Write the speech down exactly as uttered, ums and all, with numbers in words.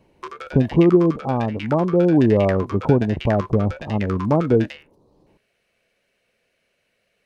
concluded on Monday. We are recording this podcast on a Monday.